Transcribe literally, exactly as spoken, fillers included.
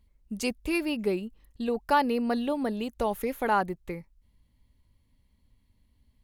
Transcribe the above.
ਜਿੱਥੇ ਵੀ ਗਈ ਲੋਕਾਂ ਨੇ ਮੱਲਵੋਮੱਲੀ ਤੋਹਫ਼ੇ ਫੜਾ ਦਿੱਤੇ.